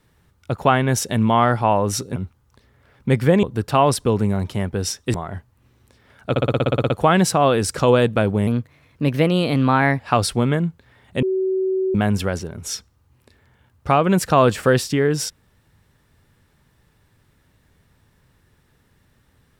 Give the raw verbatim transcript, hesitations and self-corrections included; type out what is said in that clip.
Aquinas and Marr Halls. McVinney, the tallest building on campus, is Marr. Aquinas Hall is co-ed by wing. McVinney and Marr house women and men's residence. Providence College first years